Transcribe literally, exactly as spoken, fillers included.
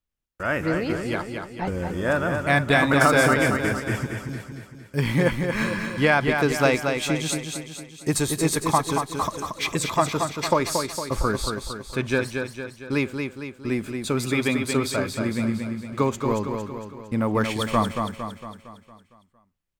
Right. Really? Right. Yeah. Yeah. Yeah. Uh, yeah no. And Daniel said. Yeah, because yeah, like, like she just, like, just, just it's a it's, it's a con- con- con- it's a conscious choice of hers to just leave leave leave leave. So it's leaving suicide, leaving ghost world, you know, where she's from.